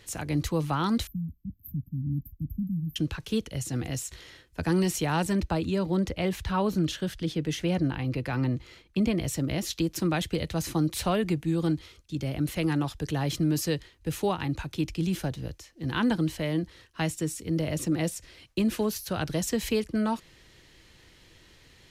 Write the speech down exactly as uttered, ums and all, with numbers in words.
Die Agentur warnt Paket-S M S. Vergangenes Jahr sind bei ihr rund elftausend schriftliche Beschwerden eingegangen. In den S M S steht zum Beispiel etwas von Zollgebühren, die der Empfänger noch begleichen müsse, bevor ein Paket geliefert wird. In anderen Fällen heißt es in der S M S, Infos zur Adresse fehlten noch.